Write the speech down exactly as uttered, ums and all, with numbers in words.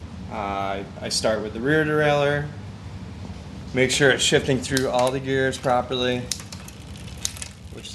Uh, I start with the rear derailleur, make sure it's shifting through all the gears properly.